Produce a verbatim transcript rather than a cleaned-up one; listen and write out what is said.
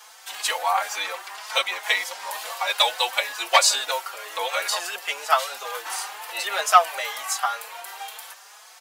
酒啊，还是有特别配什么东西，还是都都可以是万吃都可以，都可以。其实平常日都会吃，嗯、基本上每一餐